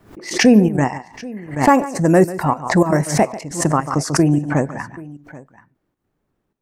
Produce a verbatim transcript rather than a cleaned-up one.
Extremely rare, thanks for the most part to our effective cervical screening programme.